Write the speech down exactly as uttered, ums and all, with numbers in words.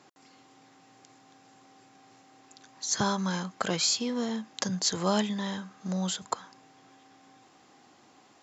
самая красивая танцевальная музыка